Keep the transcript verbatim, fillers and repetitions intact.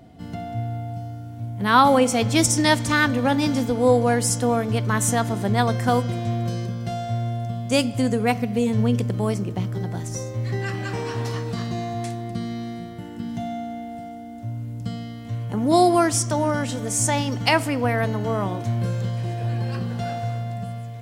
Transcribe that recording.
And I always had just enough time to run into the Woolworths store and get myself a vanilla Coke, dig through the record bin, wink at the boys, and get back on the bus. And Woolworths stores are the same everywhere in the world.